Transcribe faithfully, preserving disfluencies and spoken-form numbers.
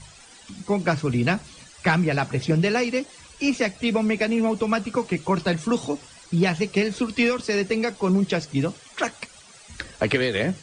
con gasolina, cambia la presión del aire y se activa un mecanismo automático que corta el flujo y hace que el surtidor se detenga con un chasquido. ¡Clac! Hay que ver, ¿eh?